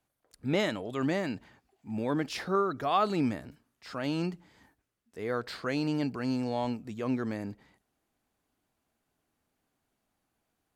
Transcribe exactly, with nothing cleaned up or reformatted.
Men, older men, more mature, godly men, trained. They are training and bringing along the younger men